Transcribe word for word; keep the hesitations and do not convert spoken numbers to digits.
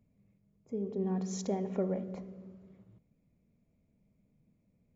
They would not stand for it.